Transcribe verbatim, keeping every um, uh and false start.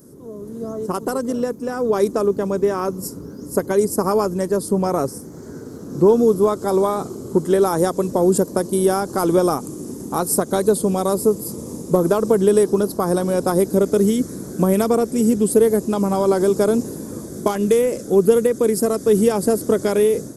सातारा जिल्ह्यातल्या वाई तालुक्यामध्ये आज सकाळी सहा वाजण्याच्या सुमारास धोम उजवा कालवा फुटलेला आहे। आपण पाहू शकता की या कालव्याला आज सकाळच्या सुमारासच भगदाड पडलेले एकूणच पाहायला मिळत आहे। खरं तर ही महिनाभरातली ही दुसरी घटना म्हणावा लागेल, कारण पांडे ओझरडे परिसरातही अशाच प्रकारे